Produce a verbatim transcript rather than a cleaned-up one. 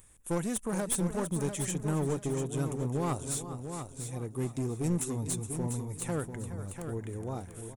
For it is perhaps important that you should know what the old gentleman was. He had a great deal of influence in forming the character of my poor dear wife.